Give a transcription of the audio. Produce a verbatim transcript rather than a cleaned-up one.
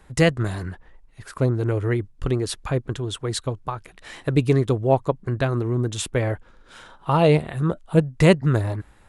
"Dead man!" exclaimed the notary, putting his pipe into his waistcoat pocket and beginning to walk up and down the room in despair. "I am a dead man."